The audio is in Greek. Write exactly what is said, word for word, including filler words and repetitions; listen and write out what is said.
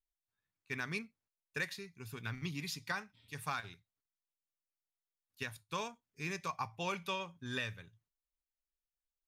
και να μην τρέξει, να μην γυρίσει καν κεφάλι. Και αυτό είναι το απόλυτο level.